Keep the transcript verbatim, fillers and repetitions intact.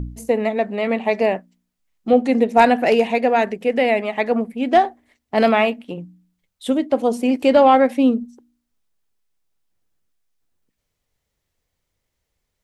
بس ان احنا بنعمل حاجة ممكن تنفعنا في اي حاجة بعد كده، يعني حاجة مفيدة، انا معاكي. شوفي التفاصيل كده وعرفيني.